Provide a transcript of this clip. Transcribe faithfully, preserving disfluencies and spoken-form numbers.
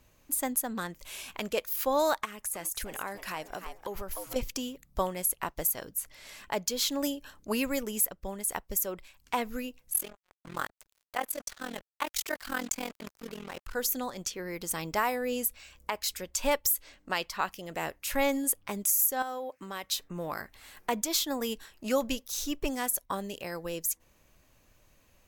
cents a month and get full access to an archive of over fifty bonus episodes. Additionally, we release a bonus episode every single month. That's a ton of extra content, including my personal interior design diaries, extra tips, my talking about trends, and so much more. Additionally, you'll be keeping us on the airwaves